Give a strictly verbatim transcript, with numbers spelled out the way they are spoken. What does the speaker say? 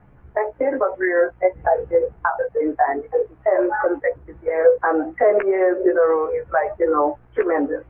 I stayed about three years excited at the same time because ten consecutive years and ten years in a row is like, you know, tremendous.